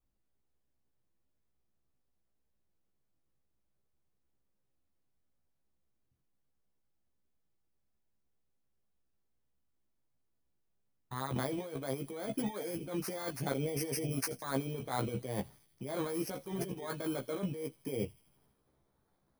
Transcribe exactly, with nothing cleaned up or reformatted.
हाँ भाई, वो वही तो है कि वो एकदम से यार झरने से ऐसे नीचे पानी में उतार देते हैं। यार वही सब तो मुझे बहुत डर लगता था देख के।